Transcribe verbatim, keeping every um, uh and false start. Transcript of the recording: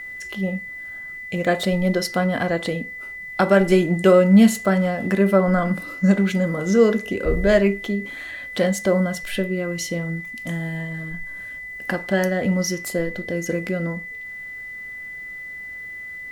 i raczej nie do spania, a raczej, a bardziej do niespania grywał nam różne mazurki, oberki. Często u nas przewijały się e, kapele i muzycy tutaj z regionu